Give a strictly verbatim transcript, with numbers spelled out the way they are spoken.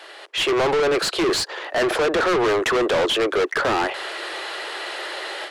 She mumbled an excuse and fled to her room to indulge in a good cry.